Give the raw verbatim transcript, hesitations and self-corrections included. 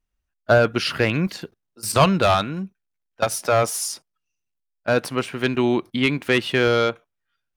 äh, beschränkt, sondern dass das äh, zum Beispiel, wenn du irgendwelche